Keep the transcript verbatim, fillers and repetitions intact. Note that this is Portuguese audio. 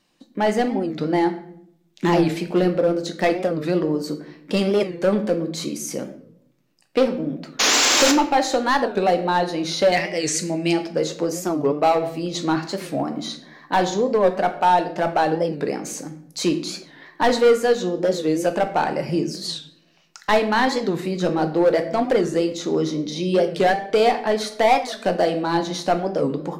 Mas é muito, né? Aí fico lembrando de Caetano Veloso. Quem lê tanta notícia? Pergunto. Como apaixonada pela imagem, enxerga esse momento da exposição global via smartphones. Ajuda ou atrapalha o trabalho da imprensa? Tite. Às vezes ajuda, às vezes atrapalha. Risos. A imagem do vídeo amador é tão presente hoje em dia que até a estética da imagem está mudando. Por